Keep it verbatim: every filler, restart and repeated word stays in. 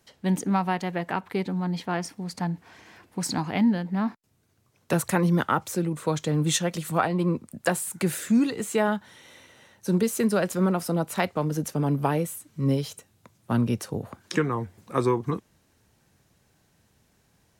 wenn es immer weiter bergab geht und man nicht weiß, wo es dann, wo es dann auch endet, ne? Das kann ich mir absolut vorstellen. Wie schrecklich. Vor allen Dingen, das Gefühl ist ja so ein bisschen so, als wenn man auf so einer Zeitbombe sitzt, weil man weiß nicht, wann geht's hoch. Genau. Also, ne?